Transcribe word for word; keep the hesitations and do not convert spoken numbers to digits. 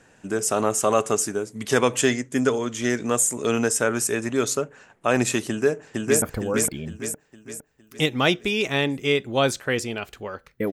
de sana salatasıyla bir kebapçıya gittiğinde o ciğer nasıl önüne servis ediliyorsa aynı şekilde Afterwards. biz, biz, biz, It might be, and it was crazy enough to work. It